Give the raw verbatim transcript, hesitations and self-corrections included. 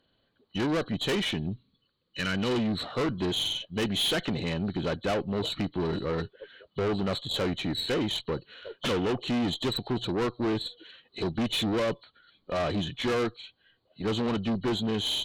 your reputation, and I know you've heard this maybe secondhand, because I doubt most people are, are bold enough to tell you to your face, but you know, low-key is difficult to work with. He'll beat you up. Uh, he's a jerk. He doesn't want to do business.